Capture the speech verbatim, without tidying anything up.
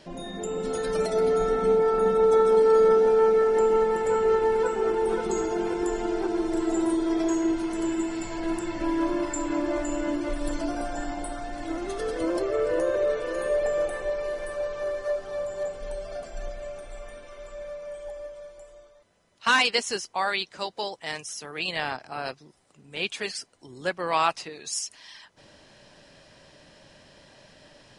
Hi, this is Ari Kopel and Serena of Matrix Liberatus.